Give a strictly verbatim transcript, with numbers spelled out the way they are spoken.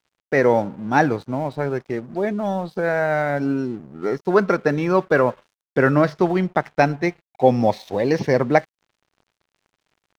pero malos, ¿no? O sea, de que, bueno, o sea, el- estuvo entretenido, pero, pero no estuvo impactante como suele ser Black